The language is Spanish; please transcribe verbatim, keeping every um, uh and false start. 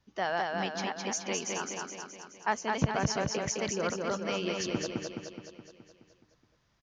dada Mecha Streisand hacia el espacio exterior donde ella explotó.